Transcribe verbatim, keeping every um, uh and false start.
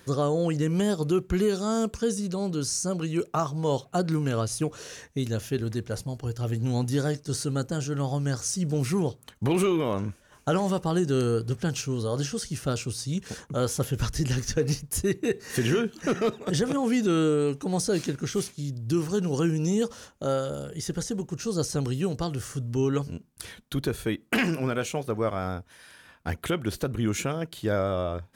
Draon, il est maire de Plérin, président de Saint-Brieuc Armor Agglomération. Et il a fait le déplacement pour être avec nous en direct ce matin. Je l'en remercie. Bonjour. Bonjour. Alors on va parler de, de plein de choses. Alors des choses qui fâchent aussi. Euh, ça fait partie de l'actualité. C'est le jeu. J'avais envie de commencer avec quelque chose qui devrait nous réunir. Euh, il s'est passé beaucoup de choses à Saint-Brieuc. On parle de football. Tout à fait. On a la chance d'avoir un... un club, le Stade Briochin, qui a